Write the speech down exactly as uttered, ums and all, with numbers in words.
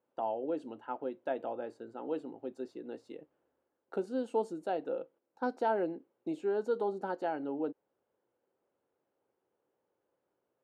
刀，为什么他会带刀在身上，为什么会这些那些。可是说实在的，他家人，你觉得这都是他家人的问题？